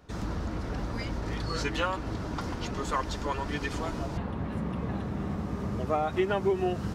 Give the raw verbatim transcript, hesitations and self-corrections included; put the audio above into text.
C'est bien, je peux faire un petit peu en anglais des fois. On va à Hénin-Beaumont.